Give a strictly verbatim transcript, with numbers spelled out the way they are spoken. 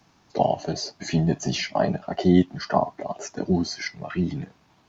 Dorfes befindet sich ein Raketenstartplatz der russischen Marine.